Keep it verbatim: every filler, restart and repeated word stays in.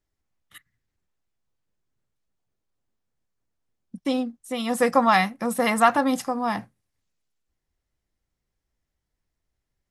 Sim, sim, eu sei como é. Eu sei exatamente como é.